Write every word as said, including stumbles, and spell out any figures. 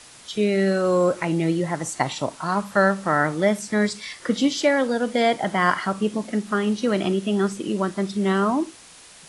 to, I know you have a special offer for our listeners. Could you share a little bit about how people can find you and anything else that you want them to know?